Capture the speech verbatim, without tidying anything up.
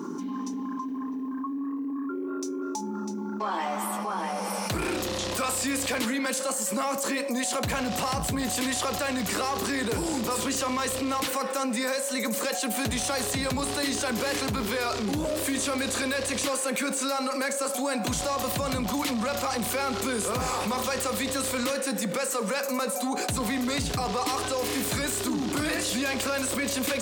Das hier ist kein Rematch, das ist Nachtreten. Ich schreib keine Parts, Mädchen, ich schreib deine Grabrede. Was mich am meisten abfuckt an die hässlichen Frettchen. Für die Scheiße hier musste ich ein Battle bewerten. Feature mit Renetic, schloss dein Kürzel an und merkst, dass du ein Buchstabe von einem guten Rapper entfernt bist. Mach weiter Videos für Leute, die besser rappen als du, so wie mich, aber achte auf die Frist, du Bitch. Wie ein kleines Mädchen fängst